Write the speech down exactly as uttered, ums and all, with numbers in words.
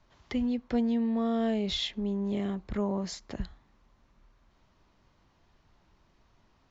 ты не понимаешь меня просто